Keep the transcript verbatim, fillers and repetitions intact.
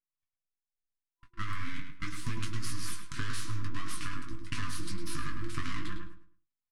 I think this is best and best.